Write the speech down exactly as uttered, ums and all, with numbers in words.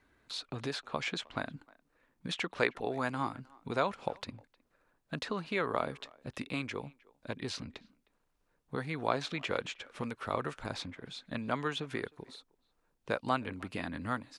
of this cautious plan, Mister Claypole went on, without halting, until he arrived at the Angel at Islington, where he wisely judged from the crowd of passengers and numbers of vehicles that London began in earnest.